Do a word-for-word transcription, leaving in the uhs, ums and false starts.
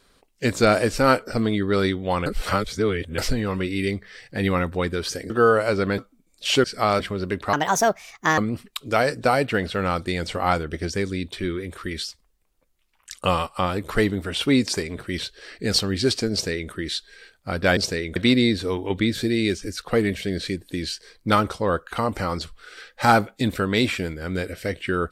It's uh, it's not something you really want to constantly do. It's something you want to be eating, and you want to avoid those things. Sugar, as I mentioned, sugar uh, was a big problem. But also, um, um, diet, diet drinks are not the answer either, because they lead to increased uh, uh, craving for sweets. They increase insulin resistance. They increase uh, diabetes, o- obesity. It's, it's quite interesting to see that these non-caloric compounds have information in them that affect your